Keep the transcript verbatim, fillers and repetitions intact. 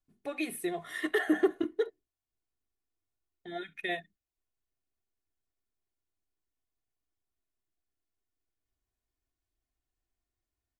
Pochissimo. Ok.